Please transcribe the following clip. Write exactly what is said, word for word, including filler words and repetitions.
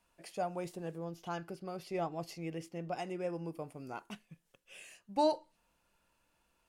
extra and wasting everyone's time because most of you aren't watching, you're listening. But anyway, we'll move on from that. But